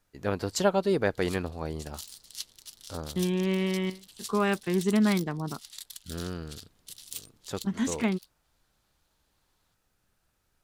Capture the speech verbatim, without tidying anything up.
でもどちらかといえばやっぱ犬の方がいいな。うん。えー、そこはやっぱ譲れないんだ、まだ。うん。ちょっまあ、確と、かに